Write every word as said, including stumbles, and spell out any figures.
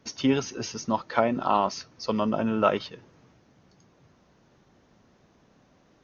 Des Tieres ist es noch kein Aas, sondern eine Leiche.